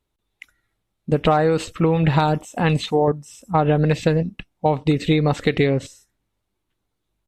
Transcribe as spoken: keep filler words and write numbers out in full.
The trio's plumed hats and swords are reminiscent of the Three Musketeers.